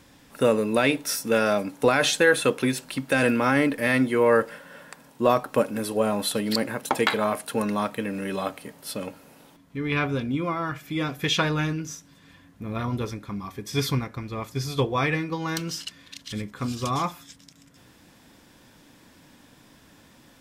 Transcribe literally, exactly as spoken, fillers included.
the lights, the flash there, so please keep that in mind, and your lock button as well, so you might have to take it off to unlock it and relock it. So here we have the Neewer Fiat fisheye lens. No, that one doesn't come off. It's this one that comes off. This is the wide angle lens, and it comes off.